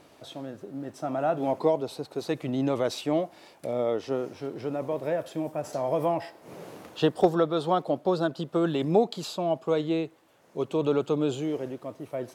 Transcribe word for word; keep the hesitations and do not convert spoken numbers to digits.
médecin malade ou encore de ce que c'est qu'une innovation. Euh, je, je, je n'aborderai absolument pas ça. En revanche, j'éprouve le besoin qu'on pose un petit peu les mots qui sont employés autour de l'automesure et du quantified